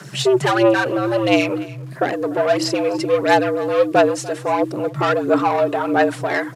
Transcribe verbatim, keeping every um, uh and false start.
She telling not know my name, cried the boy, seeming to be rather relieved by this default on the part of the hollow down by the flare.